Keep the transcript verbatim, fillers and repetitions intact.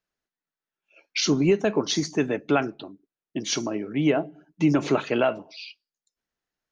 Su dieta consiste de plancton, en su mayoría dinoflagelados.